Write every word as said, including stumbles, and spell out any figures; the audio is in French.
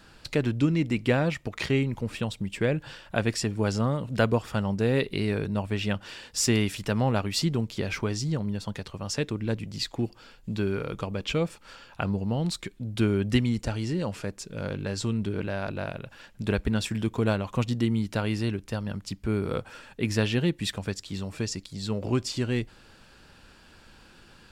cas de donner des gages pour créer une confiance mutuelle avec ses voisins, d'abord finlandais et euh, norvégiens. C'est évidemment la Russie donc, qui a choisi en dix-neuf cent quatre-vingt-sept, au-delà du discours de euh, Gorbatchev à Mourmansk, de démilitariser en fait euh, la zone de la, la, de la péninsule de Kola. Alors quand je dis démilitariser, le terme est un petit peu euh, exagéré, puisqu'en fait ce qu'ils ont fait, c'est qu'ils ont retiré